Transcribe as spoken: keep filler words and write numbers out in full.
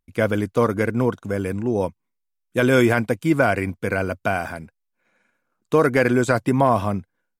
käveli Torger Nordkvelden luo ja löi häntä kiväärin perällä päähän. Torger lysähti maahan